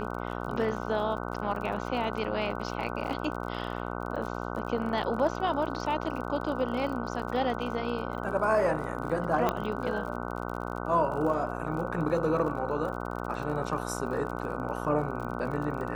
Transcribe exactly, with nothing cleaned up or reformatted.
بالظبط، مرجع، بس هي عادي رواية مش حاجة يعني. بس لكن وبسمع برضو ساعات الكتب اللي هي المسجلة دي زي انا بقى يعني يعني بجد عايز اقرأ لي وكده. اه هو انا ممكن بجد اجرب الموضوع ده، عشان انا شخص بقيت مؤخرا بمل من